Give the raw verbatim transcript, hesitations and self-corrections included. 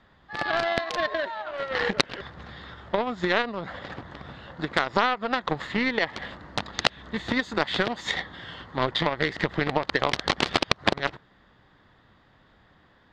onze anos de casado, né? Com filha. Difícil dar chance. Uma última vez que eu fui no motel